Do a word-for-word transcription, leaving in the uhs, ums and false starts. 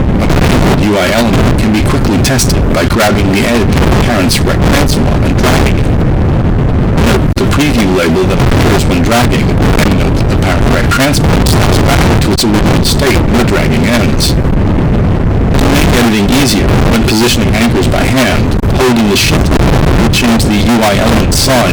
The U I element can be quickly tested by grabbing the edge of the parent's rect transform and dragging it. Note the preview label that appears when dragging, and note that the parent rect transform snaps back to its original state when the dragging ends. To make editing easier, when positioning anchors by hand, holding the shift button will change the U I element size